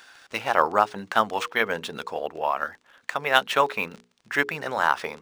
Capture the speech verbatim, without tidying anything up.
They had a rough and tumble scrimmage in the cold water, coming out choking, dripping and laughing.